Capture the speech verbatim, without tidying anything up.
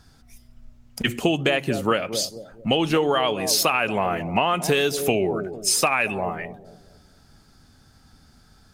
They've pulled back his reps. Mojo Rawley, sideline. Montez Ford, sideline.